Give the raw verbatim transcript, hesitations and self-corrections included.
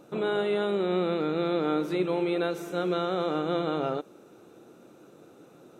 ما ينزل من السماء